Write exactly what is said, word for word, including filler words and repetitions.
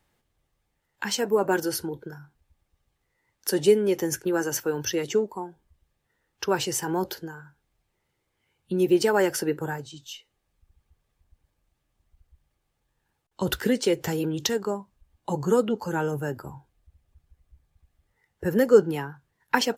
Asia była bardzo smutna. Codziennie tęskniła za swoją przyjaciółką, czuła się samotna i nie wiedziała, jak sobie poradzić. Odkrycie tajemniczego ogrodu koralowego. Pewnego dnia Asia